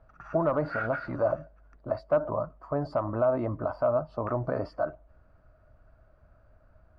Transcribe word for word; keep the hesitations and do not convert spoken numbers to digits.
Una vez en la ciudad, la estatua fue ensamblada y emplazada sobre un pedestal.